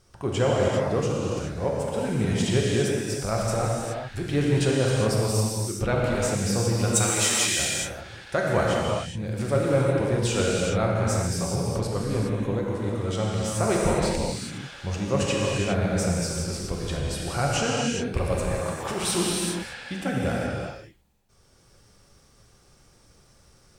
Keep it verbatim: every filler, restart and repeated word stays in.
Tylko działa, jaki doszedł do tego, w którym mieście jest sprawca wypierniczenia w kosmos bramki es em esowej dla całej sieci danych. Tak właśnie. Wywaliłem w powietrze bramkę es em esową i pozbawiłem moich kolegów i koleżanki z całej Polski możliwości odbierania es em esów bez wypowiedziani słuchaczy, prowadzenia konkursów i tak dalej.